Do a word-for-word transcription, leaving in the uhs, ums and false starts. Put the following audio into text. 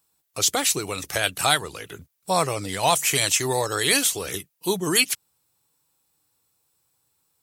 especially when it's pad thai related. But on the off chance your order is late, Uber Eats